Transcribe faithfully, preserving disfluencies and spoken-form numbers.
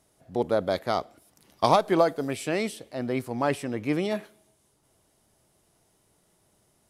brought that back up. I hope you like the machines and the information they're giving you.